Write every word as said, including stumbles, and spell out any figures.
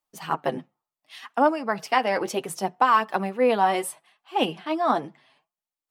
happen. And when we work together, we take a step back and we realise, hey, hang on,